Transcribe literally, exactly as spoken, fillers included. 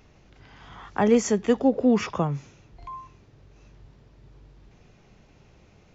алиса ты кукушка